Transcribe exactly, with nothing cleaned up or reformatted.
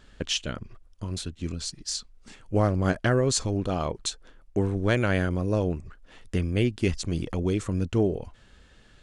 "Them," answered Ulysses, "while my arrows hold out, or when I am alone, they may get me away from the door."